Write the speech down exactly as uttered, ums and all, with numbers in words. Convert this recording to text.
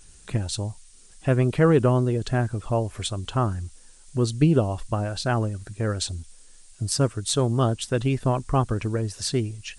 castle, having carried on the attack of Hull for some time, was beat off by a sally of the garrison, and suffered so much that he thought proper to raise the siege.